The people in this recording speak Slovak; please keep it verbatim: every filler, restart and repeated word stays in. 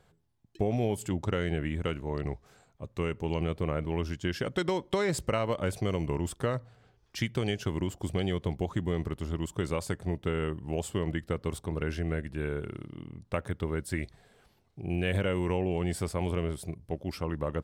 pomôcť Ukrajine vyhrať vojnu. A to je podľa mňa to najdôležitejšie. A to je, do, to je správa aj smerom do Ruska. Či to niečo v Rusku zmení, o tom pochybujem, pretože Rusko je zaseknuté vo svojom diktátorskom režime, kde takéto veci nehrajú rolu. Oni sa samozrejme pokúšali